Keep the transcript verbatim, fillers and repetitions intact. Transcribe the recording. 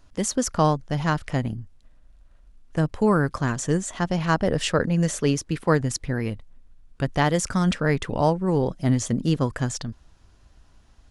This was called the half-cutting. The poorer classes have a habit of shortening the sleeves before this period, but that is contrary to all rule and is an evil custom.